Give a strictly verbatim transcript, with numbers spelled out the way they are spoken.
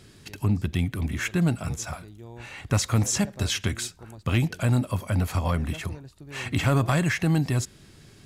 Nicht unbedingt um die Stimmenanzahl. Das Konzept des Stücks bringt einen auf eine Verräumlichung. Ich habe beide Stimmen der